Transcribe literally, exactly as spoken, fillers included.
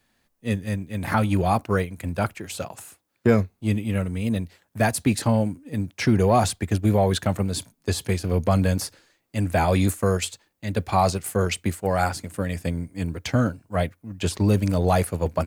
in, in, in how you operate and conduct yourself. Yeah. You, you know what I mean? And that speaks home and true to us because we've always come from this, this space of abundance and value first and deposit first before asking for anything in return, right? We're just living a life of abundance.